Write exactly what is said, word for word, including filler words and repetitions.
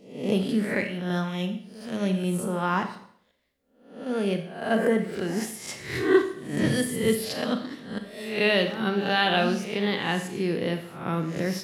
Thank you for emailing. It really means a lot. Really a, a good boost. This is so good. I'm glad. I was gonna ask you if um there's